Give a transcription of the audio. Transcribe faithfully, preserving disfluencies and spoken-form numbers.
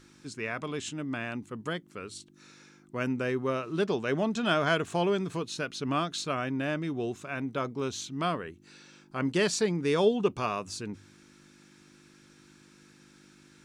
is the abolition of man for breakfast when they were little. They want to know how to follow in the footsteps of Mark Stein, Naomi Wolf and Douglas Murray. I'm guessing the older paths in